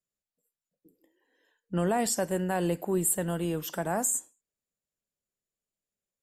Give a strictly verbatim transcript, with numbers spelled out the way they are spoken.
Nola esaten da leku izen hori euskaraz?